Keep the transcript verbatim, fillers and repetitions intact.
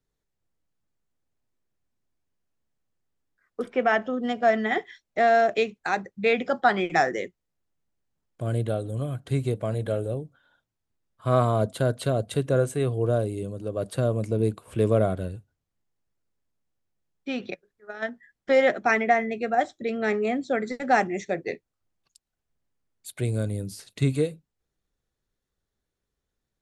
उसके बाद तूने करना है अ, एक आध डेढ़ कप पानी डाल दे। पानी डाल दो ना, ठीक है पानी डाल रहा हूँ। हाँ हाँ, अच्छा अच्छा, अच्छे तरह से हो रहा है ये, मतलब अच्छा, मतलब एक फ्लेवर आ रहा है। ठीक है, उसके बाद फिर पानी डालने के बाद स्प्रिंग अनियन थोड़े से गार्निश कर दे। स्प्रिंग अनियंस, ठीक है।